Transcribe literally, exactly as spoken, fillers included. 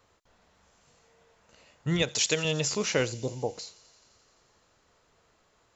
нет, ты что меня не слушаешь, sberbox?